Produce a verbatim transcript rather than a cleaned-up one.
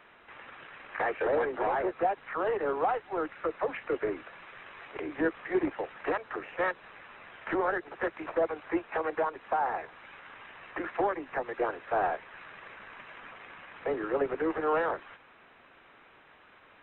Actually, went by. Get that trailer right where it's supposed to be. You're beautiful. ten percent. two hundred fifty-seven feet coming down at five. two forty coming down at five. Hey, you're really maneuvering around.